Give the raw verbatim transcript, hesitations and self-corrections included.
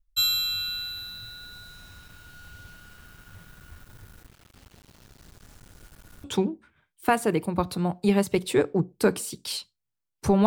Tout face à des comportements irrespectueux ou toxiques. Pour moi,